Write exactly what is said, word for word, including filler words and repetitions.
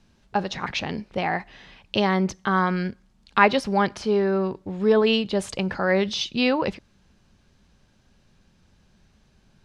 of attraction there. And um, I just want to really just encourage you, if